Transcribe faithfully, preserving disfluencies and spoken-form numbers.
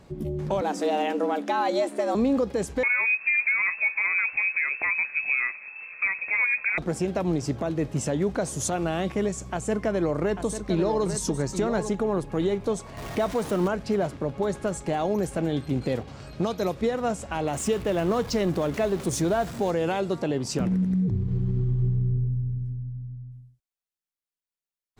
Hola, soy Adrián Rubalcaba y este domingo te espero. La presidenta municipal de Tizayuca, Susana Ángeles, acerca de los retos acerca y logros de, retos de su gestión, así como los proyectos que ha puesto en marcha y las propuestas que aún están en el tintero. No te lo pierdas a las siete de la noche en Tu Alcalde, Tu Ciudad por Heraldo Televisión.